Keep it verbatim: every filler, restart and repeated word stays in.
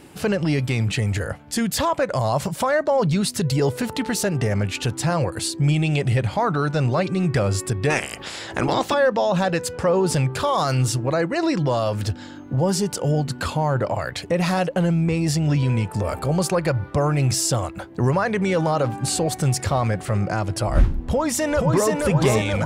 Definitely a game changer. To top it off, Fireball used to deal fifty percent damage to towers, meaning it hit harder than Lightning does today. And while Fireball had its pros and cons, what I really loved was its old card art. It had an amazingly unique look, almost like a burning sun. It reminded me a lot of Solstin's Comet from Avatar. Poison, Poison broke the Poison. game.